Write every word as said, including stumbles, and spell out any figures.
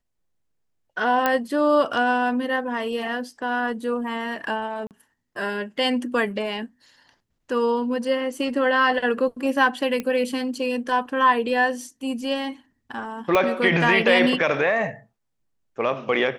अ, जो अ, मेरा भाई है उसका जो है टेंथ बर्थडे है। तो मुझे ऐसे ही थोड़ा लड़कों के हिसाब से डेकोरेशन चाहिए, तो आप थोड़ा आइडियाज दीजिए। अ, थोड़ा मेरे को इतना किड्जी आइडिया टाइप नहीं। कर दें, थोड़ा बढ़िया